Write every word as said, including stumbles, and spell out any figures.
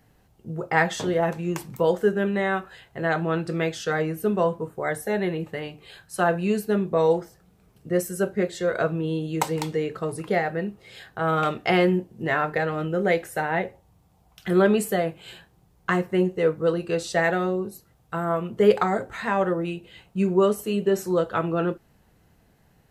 Actually, I've used both of them now, and I wanted to make sure I used them both before I said anything. So I've used them both. This is a picture of me using the Cozy Cabin. Um, and now I've got on the Lakeside. And let me say, I think they're really good shadows. Um, they are powdery. You will see this look. I'm going to